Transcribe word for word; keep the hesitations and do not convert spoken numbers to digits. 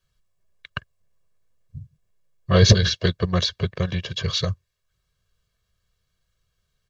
Ouais, c'est vrai que ça peut être pas mal, ça peut être mal du tout de faire ça.